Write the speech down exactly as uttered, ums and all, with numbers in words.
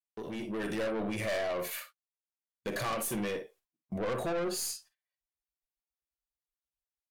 we, where the other we have the consummate workhorse.